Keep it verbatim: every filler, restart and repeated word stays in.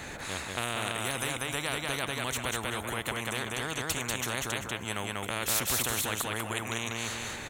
yeah, they, they, they got they got, they got much better real quick. I mean, they're they're the team that drafted, you know, you know, uh, superstars like Ray Whitney,